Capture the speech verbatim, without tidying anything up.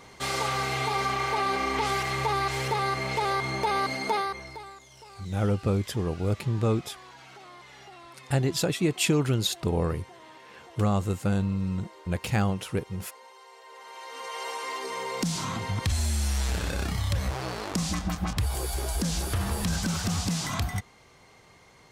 Narrowboat or a working boat. And it's actually a children's story rather than an account written.